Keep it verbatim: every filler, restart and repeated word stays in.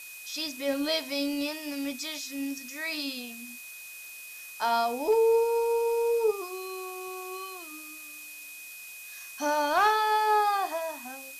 She's been living in the magician's dream. Ah, uh, woo. Ah.